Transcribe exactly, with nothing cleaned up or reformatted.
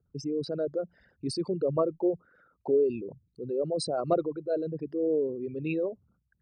Les digo Sanata y estoy junto a Marco Coelho, donde vamos a... Marco, ¿qué tal? Antes que todo, bienvenido.